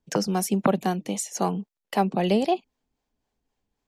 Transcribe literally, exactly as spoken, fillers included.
más importantes son Campo Alegre,